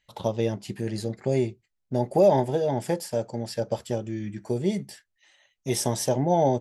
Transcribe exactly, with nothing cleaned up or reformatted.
travailler un petit peu les employés. Donc ouais, en vrai, en fait, ça a commencé à partir du, du Covid. Et sincèrement,